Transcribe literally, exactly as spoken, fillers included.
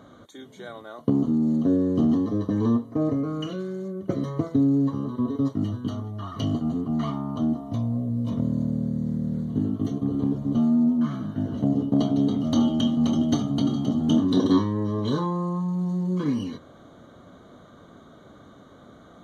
tube channel now.